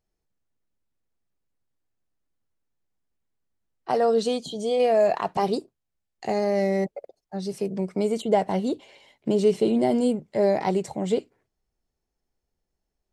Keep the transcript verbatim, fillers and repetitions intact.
Alors, j'ai étudié euh, à Paris. Euh, enfin, j'ai fait donc mes études à Paris, mais j'ai fait une année euh, à l'étranger.